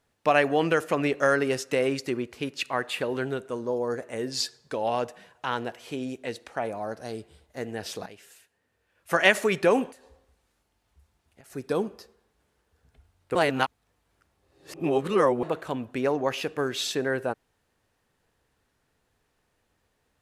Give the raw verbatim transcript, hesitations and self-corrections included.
But I wonder, from the earliest days, do we teach our children that the Lord is God and that he is priority in this life? For if we don't, if we don't, we'll become Baal worshippers sooner than